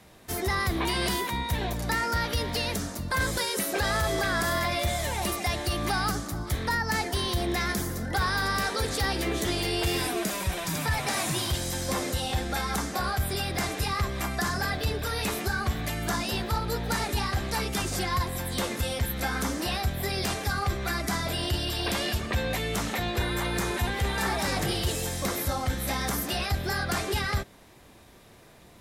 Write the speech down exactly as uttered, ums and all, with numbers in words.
С нами половинки, папы с мамой. Из таких вот половинок получаем жизнь. Подари нам небо после дождя, половинку из слов твоего букваря. Только счастье детства мне целиком подари. Подари пол солнца светлого дня.